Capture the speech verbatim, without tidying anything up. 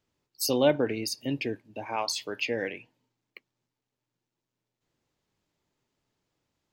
Celebrities entered the house for charity.